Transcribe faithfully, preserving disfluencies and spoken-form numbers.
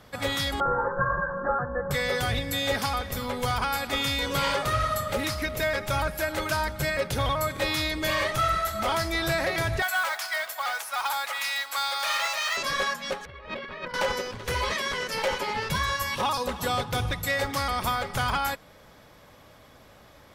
जान के अहिनी हाथुआरी माँ भीख देता से लुड़ा के झोरी में मांग ले अचरा के पसारी माँ हाउ जगत के महतारी।